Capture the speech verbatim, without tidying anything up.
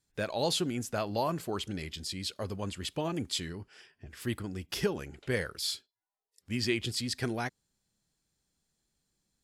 That also means that law enforcement agencies are the ones responding to, and frequently killing, bears. These agencies can lack